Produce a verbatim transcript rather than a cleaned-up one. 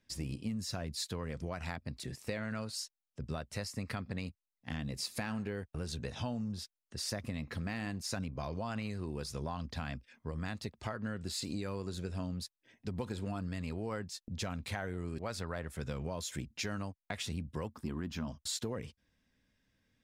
the inside story of what happened to Theranos, the blood testing company, and its founder, Elizabeth Holmes, the second in command, Sunny Balwani, who was the longtime romantic partner of the C E O, Elizabeth Holmes. The book has won many awards. John Carreyrou was a writer for the Wall Street Journal. Actually, he broke the original story.